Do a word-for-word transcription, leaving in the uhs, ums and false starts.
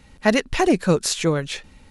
Had it petticoats, George?